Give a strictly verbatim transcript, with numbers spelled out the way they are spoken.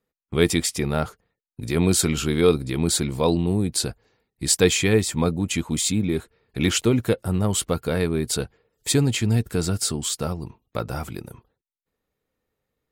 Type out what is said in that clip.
В этих стенах, где мысль живет, где мысль волнуется, истощаясь в могучих усилиях, лишь только она успокаивается, все начинает казаться усталым, подавленным.